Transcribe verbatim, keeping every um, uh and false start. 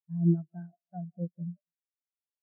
I love that. Sounds awesome.